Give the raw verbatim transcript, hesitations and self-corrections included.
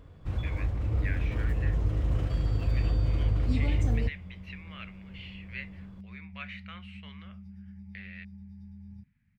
Evet ya şöyle. Oyunun bir de bitim varmış ve oyun baştan sona e,